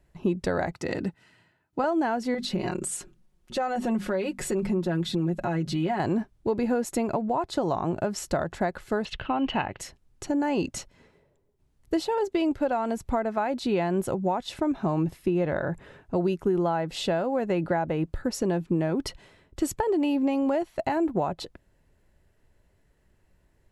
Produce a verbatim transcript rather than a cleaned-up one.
he directed. Well, now's your chance. Jonathan Frakes, in conjunction with I G N, will be hosting a watch-along of Star Trek First Contact tonight. The show is being put on as part of I G N's Watch From Home Theater, a weekly live show where they grab a person of note to spend an evening with and watch